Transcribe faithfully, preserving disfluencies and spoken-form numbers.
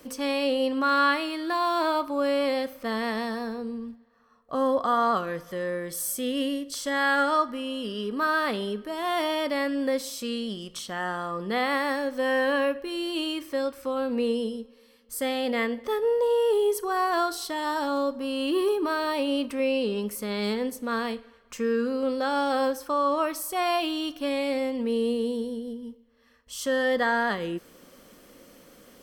maintain my love with them. O Arthur's seat shall be my bed, and the sheet shall never be filled for me. Saint Anthony's well shall be my drink, since my true love's forsaken me. Should I